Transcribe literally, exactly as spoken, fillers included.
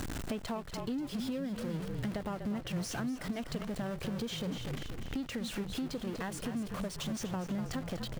They talked incoherently and about matters unconnected with our condition. Peters repeatedly asking me questions about Nantucket.